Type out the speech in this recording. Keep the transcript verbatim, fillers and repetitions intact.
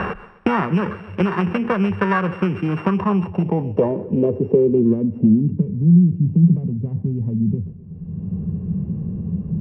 Yeah, no, and I think that makes a lot of sense. You know, sometimes people don't necessarily love change, but really, if you think about exactly how you just